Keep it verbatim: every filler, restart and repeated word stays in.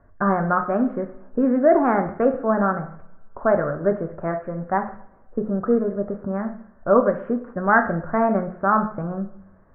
I am not anxious. He is a good hand, faithful and honest. Quite a religious character, in fact," he concluded with a sneer. "Overshoots the mark in praying and psalm singing.